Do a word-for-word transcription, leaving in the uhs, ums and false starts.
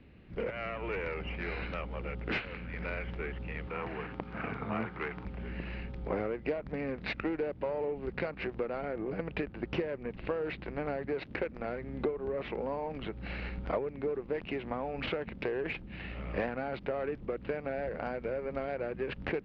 I live. She'll know what that the United States came down with. I'm mighty grateful to you. Well, it got me screwed up all over the country, but I limited to the cabinet first, and then I just couldn't. I didn't go to Russell Long's, and I wouldn't go to Vicky's, my own secretaries, and I started, but then I, I, the other night I just couldn't.